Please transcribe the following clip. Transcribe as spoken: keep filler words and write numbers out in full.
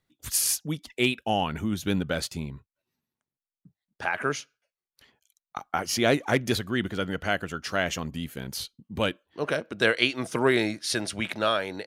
week eight on, who's been the best team? Packers. I see. I, I disagree because I think the Packers are trash on defense. But okay, but they're eight and three since week nine,